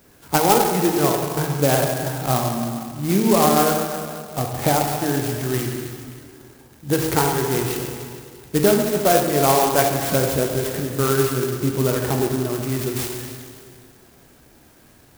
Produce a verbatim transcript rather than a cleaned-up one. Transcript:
I want you to know that um, you are a pastor's dream, this congregation. It doesn't surprise me at all when Becky says that this conversion, people that are coming to know Jesus,